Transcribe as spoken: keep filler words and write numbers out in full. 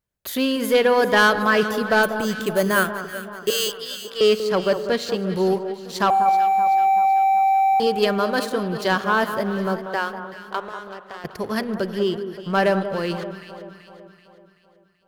ꯊ꯭ꯔꯤ ꯖꯦꯔꯣꯗ ꯃꯥꯏꯊꯤꯕ ꯄꯤꯈꯤꯕꯅ ꯑꯦ ꯏ ꯀꯦ ꯁꯧꯒꯠꯄꯁꯤꯡꯕꯨ ꯁ꯭ꯇꯦꯗꯤꯌꯝ ꯑꯃꯁꯨꯡ ꯖꯍꯥꯖ ꯑꯅꯤꯃꯛꯇ ꯑꯃꯥꯡ ꯑꯇꯥ ꯊꯣꯛꯍꯟꯕꯒꯤ ꯃꯔꯝ ꯑꯣꯏ꯫